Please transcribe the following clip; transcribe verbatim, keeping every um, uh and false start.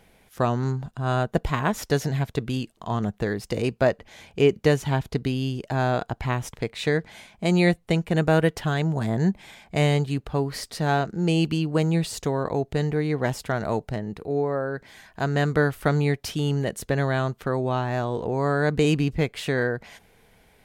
from uh, the past. Doesn't have to be on a Thursday, but it does have to be uh, a past picture. And you're thinking about a time when, and you post uh, maybe when your store opened or your restaurant opened, or a member from your team that's been around for a while, or a baby picture.